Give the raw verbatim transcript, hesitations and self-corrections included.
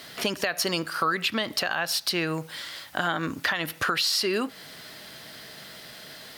I think that's an encouragement to us to um, kind of pursue.